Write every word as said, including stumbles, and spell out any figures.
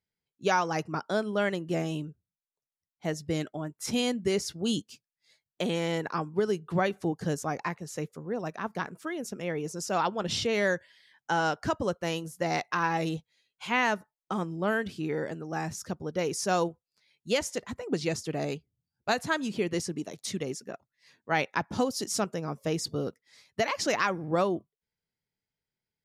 Y'all, like, my unlearning game has been on ten this week. And I'm really grateful because, like, I can say for real, like, I've gotten free in some areas. And so I want to share a couple of things that I have unlearned here in the last couple of days. So yesterday, I think it was yesterday, by the time you hear this, it'll be like two days ago, right? I posted something on Facebook that actually I wrote